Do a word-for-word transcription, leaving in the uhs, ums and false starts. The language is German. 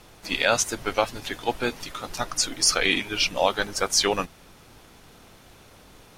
Die erste bewaffnete Gruppe, die Kontakt zu israelischen Organisationen